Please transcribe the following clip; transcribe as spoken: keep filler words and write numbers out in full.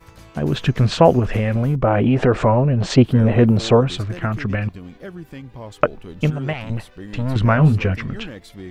I was to consult with Hanley by etherphone in seeking the hidden source of the contraband, but in the main, to use my own judgment.